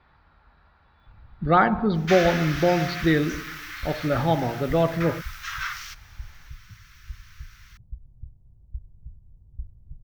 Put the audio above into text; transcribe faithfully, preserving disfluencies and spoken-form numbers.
Bryant was born in Bondsdale, Oklahoma, the daughter of